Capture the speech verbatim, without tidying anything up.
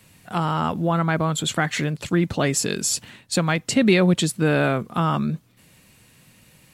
uh, one of my bones was fractured in three places. So my tibia, which is the um,